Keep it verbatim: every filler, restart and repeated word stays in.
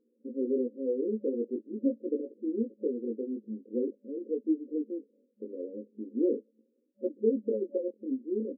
With a little hurry, they were to eat it for the next few weeks. They were going to bring you some great encore presentations in the last few years. But Jay Bear's back from June of